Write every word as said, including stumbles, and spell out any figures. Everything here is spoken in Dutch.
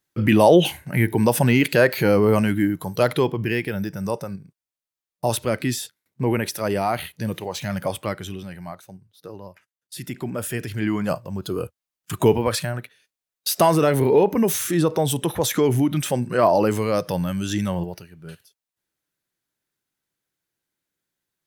Bilal, en je komt af van hier, kijk, we gaan nu je contract openbreken en dit en dat. En afspraak is nog een extra jaar. Ik denk dat er waarschijnlijk afspraken zullen zijn gemaakt van, stel dat City komt met veertig miljoen, ja, dan moeten we verkopen waarschijnlijk. Staan ze daarvoor open of is dat dan zo toch wat schoorvoetend van, ja, allee vooruit dan en we zien dan wel wat er gebeurt?